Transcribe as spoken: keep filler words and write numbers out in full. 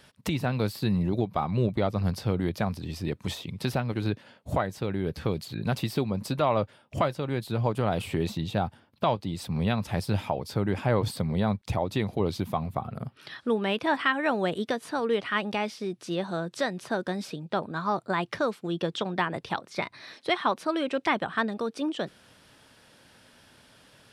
第三个是你如果把目标当成策略，这样子其实也不行。这三个就是坏策略的特质。那其实我们知道了坏策略之后，就来学习一下到底什么样才是好策略，还有什么样条件或者是方法呢？鲁梅特他认为一个策略它应该是结合政策跟行动，然后来克服一个重大的挑战。所以好策略就代表它能够精准